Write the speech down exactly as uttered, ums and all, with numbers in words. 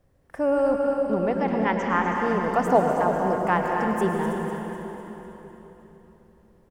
คือหนูไม่เคยทำงานช้านะพี่หนูก็ส่งตามกำหนดการเขาจริงๆนะ